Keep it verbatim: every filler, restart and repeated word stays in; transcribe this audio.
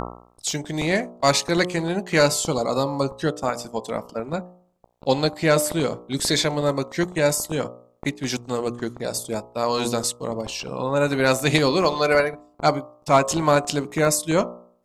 Çünkü niye? Başkalarıyla kendilerini kıyaslıyorlar. Adam bakıyor tatil fotoğraflarına. Onunla kıyaslıyor. Lüks yaşamına bakıyor, kıyaslıyor. Fit vücuduna bakıyor, kıyaslıyor hatta. O yüzden spora başlıyor. Onlara da biraz da iyi olur. Onları böyle abi tatil matille kıyaslıyor.